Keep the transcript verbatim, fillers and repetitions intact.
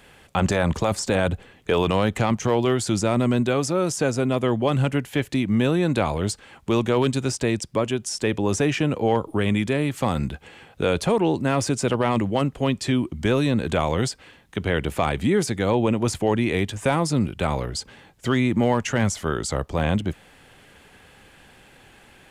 I'm Dan Klefstad. Illinois Comptroller Susana Mendoza says another one hundred fifty million dollars will go into the state's budget stabilization or rainy day fund. The total now sits at around one point two billion dollars, compared to five years ago when it was forty-eight thousand dollars. Three more transfers are planned.